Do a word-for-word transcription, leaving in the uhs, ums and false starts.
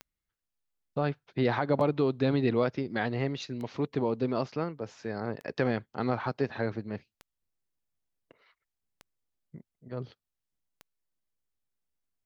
طيب هي حاجة برضو قدامي دلوقتي، مع ان هي مش المفروض تبقى قدامي اصلا، بس يعني تمام انا حطيت حاجة في دماغي. يلا.